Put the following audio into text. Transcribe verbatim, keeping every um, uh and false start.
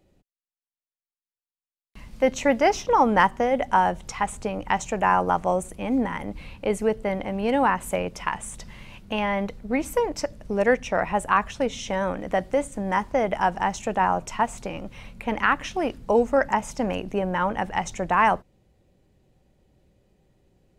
The traditional method of testing estradiol levels in men is with an immunoassay test. And recent literature has actually shown that this method of estradiol testing can actually overestimate the amount of estradiol.